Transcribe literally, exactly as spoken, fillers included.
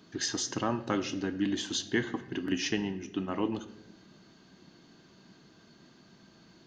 Все страны также добились успеха в привлечении международных